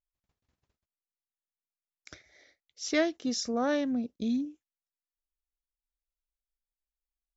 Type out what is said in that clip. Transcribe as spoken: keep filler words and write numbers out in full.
всякие слаймы и